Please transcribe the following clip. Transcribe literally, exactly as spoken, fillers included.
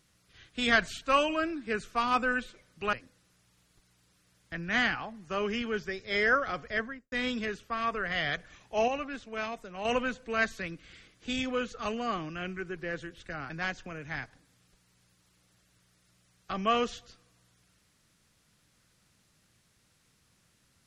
He had stolen his father's blessing. And now, though he was the heir of everything his father had, all of his wealth and all of his blessing, he was alone under the desert sky. And that's when it happened. A most